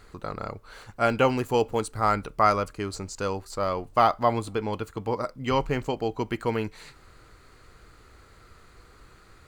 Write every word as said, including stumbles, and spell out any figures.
I don't know. And only four points behind Bayer Leverkusen still, so that, that one's a bit more difficult. But European football could be coming